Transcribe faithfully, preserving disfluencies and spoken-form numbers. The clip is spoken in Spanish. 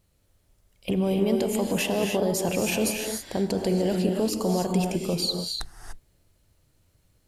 El movimiento fue apoyado por desarrollos tanto tecnológicos como artísticos.